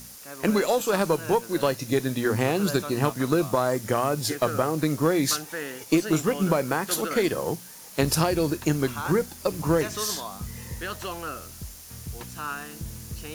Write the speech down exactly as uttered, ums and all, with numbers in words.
And we also have a book we'd like to get into your hands that can help you live by God's abounding grace. It was written by Max Lucado, entitled In the Grip of Grace.